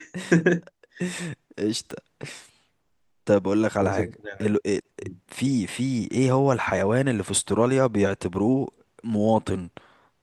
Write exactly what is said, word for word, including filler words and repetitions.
قشطة. طب اقول لك على خلاص حاجة. اتفقنا. ال... إيه- في في ايه هو الحيوان اللي في استراليا بيعتبروه مواطن؟